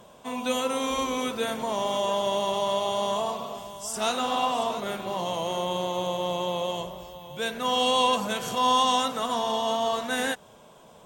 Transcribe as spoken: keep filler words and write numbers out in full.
درود ما سلام ما به نوح خانان